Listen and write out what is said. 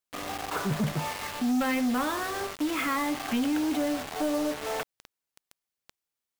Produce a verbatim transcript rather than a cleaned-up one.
My mommy has beautiful